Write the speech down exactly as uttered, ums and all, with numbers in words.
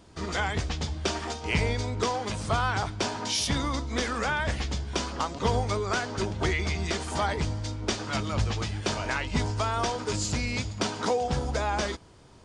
Tonight, ain't gonna fire, shoot me right. I'm gonna like the way you fight. I love the way you fight. Now you found the secret code I